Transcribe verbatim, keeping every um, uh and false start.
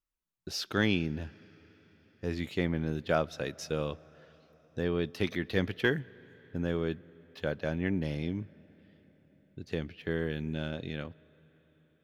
the screen as you came into the job site. So they would take your temperature and they would jot down your name, the temperature, and uh, you know